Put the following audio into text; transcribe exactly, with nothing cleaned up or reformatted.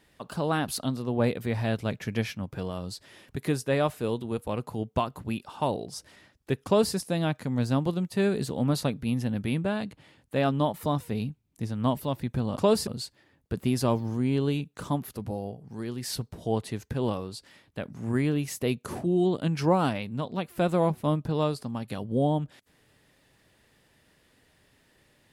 collapse under the weight of your head like traditional pillows, because they are filled with what are called buckwheat hulls. The closest thing I can resemble them to is almost like beans in a beanbag. They are not fluffy. These are not fluffy pillows. Close, but these are really comfortable, really supportive pillows that really stay cool and dry, not like feather or foam pillows that might get warm.